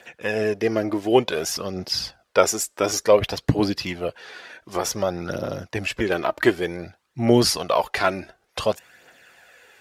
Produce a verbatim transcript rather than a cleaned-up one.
äh, den man gewohnt ist. Und das ist, das ist, glaube ich, das Positive, was man äh, dem Spiel dann abgewinnen muss und auch kann. Trotz